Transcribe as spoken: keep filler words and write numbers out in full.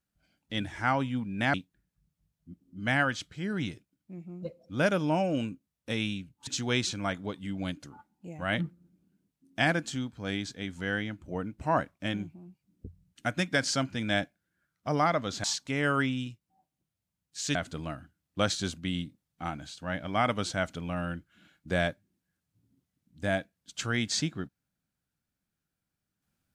in how you navigate marriage, period. Mm-hmm. Let alone a situation like what you went through, yeah. right? Attitude plays a very important part. And mm-hmm. I think that's something that a lot of us have scary have to learn. Let's just be honest, right? A lot of us have to learn that that trade secret